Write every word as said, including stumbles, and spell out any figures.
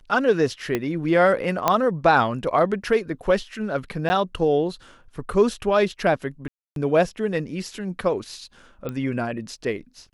Under this treaty, we are in honor bound to arbitrate the question of canal tolls for coastwise traffic between the western and eastern coasts of the United States.